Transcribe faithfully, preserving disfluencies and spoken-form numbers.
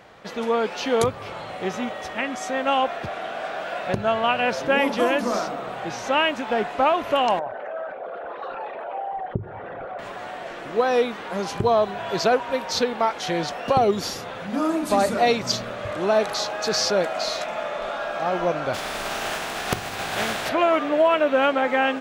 Is the word Chuck. Is he tensing up in the latter stages? The signs that they both are. Wayne has won his opening two matches, both by eight legs to six. I wonder. Including one of them again.